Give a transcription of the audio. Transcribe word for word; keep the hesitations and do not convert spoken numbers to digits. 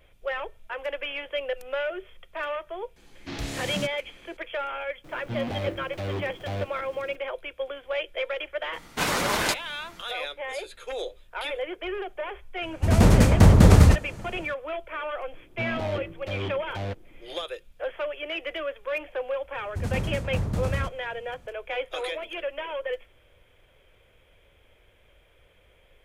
Well, I'm going to be using the most powerful, cutting-edge, supercharged, time-tested hypnotic suggestions tomorrow morning to help people lose weight. They ready for that? Yeah, I am. Okay. This is cool. All right, these are the best things known to hypnotists. It's going to be putting your willpower on steroids when you show up. Love it. So what you need to do is bring some willpower, because I can't make a mountain out of nothing, okay? So okay. I want you to know that it's